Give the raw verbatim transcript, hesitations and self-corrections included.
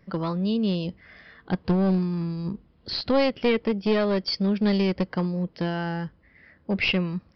волнений о том, стоит ли это делать, нужно ли это кому-то. В общем,